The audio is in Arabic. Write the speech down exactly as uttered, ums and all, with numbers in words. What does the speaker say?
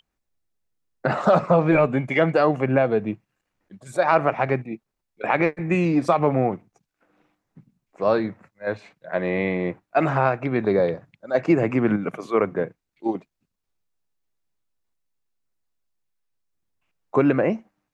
ابيض، انت جامده قوي في اللعبه دي. انت ازاي عارفه الحاجات دي؟ الحاجات دي صعبه موت. طيب ماشي يعني. انا هجيب اللي جايه، انا اكيد هجيب اللي في الزوره الجايه. قولي. كل ما ايه؟